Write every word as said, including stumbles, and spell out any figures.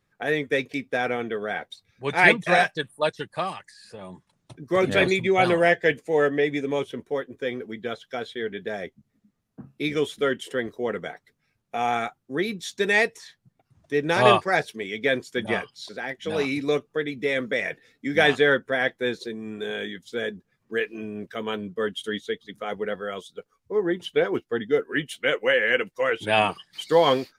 I think they keep that under wraps. Well, Jim right, drafted uh, Fletcher Cox. So, Groats, yeah, I need you on the record for maybe the most important thing that we discuss here today. Eagles' third string quarterback. Uh, Reed Stinnett did not oh, impress me against the no, Jets. Actually, no. he looked pretty damn bad. You guys no. there at practice, and uh, you've said, written, come on Birds three sixty-five, whatever else. Oh, Reed Stinnett was pretty good. Reed Stinnett way ahead of Carson. No. Strong.